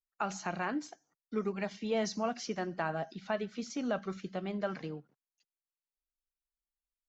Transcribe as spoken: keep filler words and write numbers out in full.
Als Serrans, l'orografia és molt accidentada i fa difícil l'aprofitament del riu.